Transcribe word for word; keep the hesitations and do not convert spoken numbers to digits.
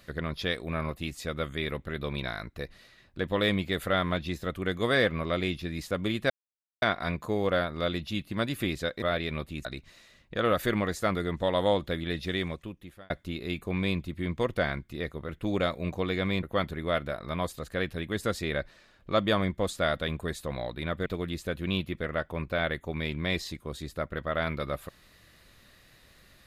che non c'è una notizia davvero predominante. Le polemiche fra magistratura e governo, la legge di stabilità, ancora la legittima difesa e varie notizie. E allora, fermo restando che un po' alla volta vi leggeremo tutti i fatti e i commenti più importanti, ecco, per Tura un collegamento per quanto riguarda la nostra scaletta di questa sera l'abbiamo impostata in questo modo, in aperto con gli Stati Uniti per raccontare come il Messico si sta preparando ad affrontare